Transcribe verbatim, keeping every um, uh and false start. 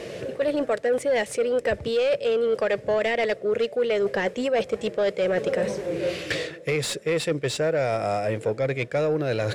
¿Y cuál es la importancia de hacer hincapié en incorporar a la currícula educativa este tipo de temáticas? Es, es empezar a, a enfocar que cada una de las